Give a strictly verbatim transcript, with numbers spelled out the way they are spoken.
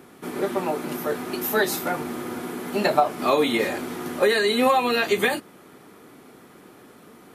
We're promoting for it first from in the vault. Oh yeah. Oh yeah, you know mga event?